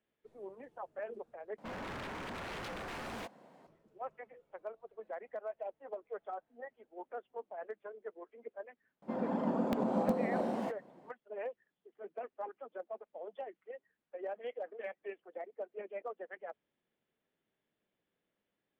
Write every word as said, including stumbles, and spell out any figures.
उन्नीस अप्रैल को पहले वह संकल्प पत्र को जारी करना चाहती है, बल्कि वो चाहती है कि वोटर्स को पहले चरण के वोटिंग के पहले अचीवमेंट्स रहे, इसमें दस साल तक जनता तक पहुंचा, इसलिए तैयारी है कि अगले हफ्ते इसको जारी कर दिया जाएगा। और जैसा कि आप